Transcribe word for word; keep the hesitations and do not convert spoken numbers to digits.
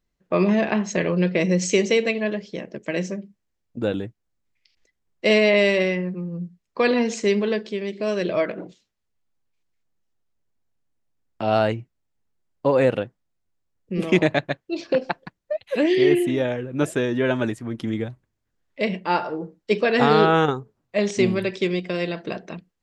Vamos a hacer uno que es de ciencia y tecnología, ¿te parece? Dale. Eh, ¿cuál es el símbolo químico del oro? Ay. O R. No. ¿Qué decía? Era? No sé, yo era malísimo en química. Es A U. ¿Y cuál es el, Ah. el símbolo mm, químico de la plata?